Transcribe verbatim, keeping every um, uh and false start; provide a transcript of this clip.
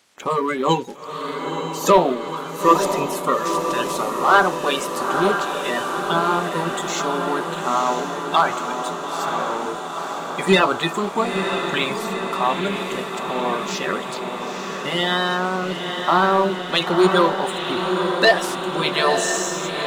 Triangle. So, first things first, there's a lot of ways to do it, and I'm going to show it how I do it. So, if you have a different way, please comment it or share it, and I'll make a video of the best videos